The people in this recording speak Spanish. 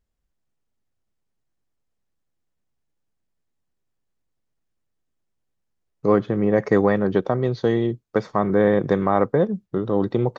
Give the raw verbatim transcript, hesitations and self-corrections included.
Oye, mira qué bueno. Yo también soy pues fan de, de Marvel. Lo último